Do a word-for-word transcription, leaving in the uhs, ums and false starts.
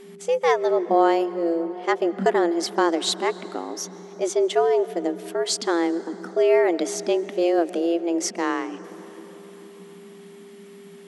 See that little boy who, having put on his father's spectacles, is enjoying for the first time a clear and distinct view of the evening sky.